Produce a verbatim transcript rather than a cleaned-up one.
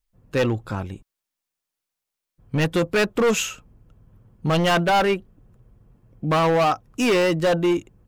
telu kali. Metu Petrus menyadari bahwa ia jadi